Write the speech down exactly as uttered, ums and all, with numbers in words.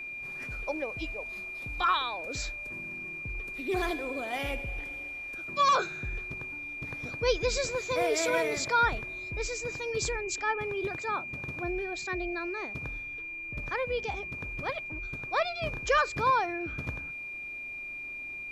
I'm gonna eat your balls. Yeah, no way. Oh! Wait, this is the thing hey, we saw hey, in the sky. This is the thing we saw in the sky when we looked up, when we were standing down there. How did we get him? Where did, why did you just go?